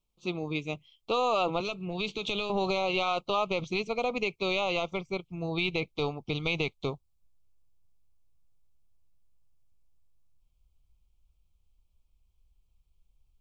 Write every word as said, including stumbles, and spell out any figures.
सी movies हैं। तो मतलब मूवीज तो चलो हो गया, या तो आप वेब सीरीज वगैरह भी देखते हो, या या फिर सिर्फ मूवी देखते हो, फिल्में ही देखते हो?